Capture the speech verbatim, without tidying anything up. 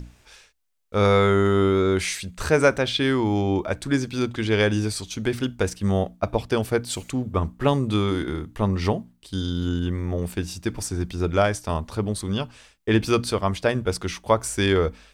Euh, je suis très attaché au, à tous les épisodes que j'ai réalisés sur Stupéflip parce qu'ils m'ont apporté en fait surtout ben, plein, de, euh, plein de gens qui m'ont félicité pour ces épisodes-là et c'était un très bon souvenir. Et l'épisode sur Rammstein parce que je crois que c'est, euh,